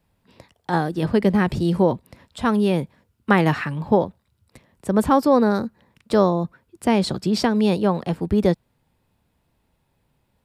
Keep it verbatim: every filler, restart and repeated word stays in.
呃，也会跟他批货，创业卖了行货。怎么操作呢？就在手机上面用 F B 的